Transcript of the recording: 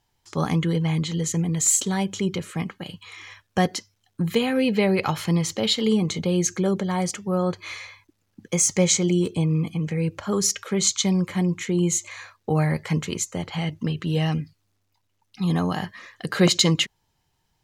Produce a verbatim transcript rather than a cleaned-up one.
and do evangelism in a slightly different way. But very, very often, especially in today's globalized world, especially in, in very post-Christian countries or countries that had maybe a, you know, a, a Christian